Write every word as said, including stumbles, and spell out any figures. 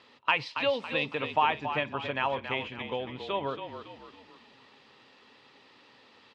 I still think that a five to ten percent allocation to gold and silver